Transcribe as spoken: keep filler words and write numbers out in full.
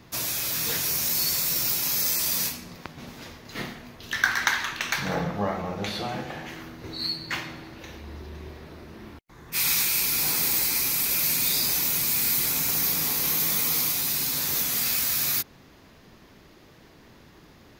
Run on this side.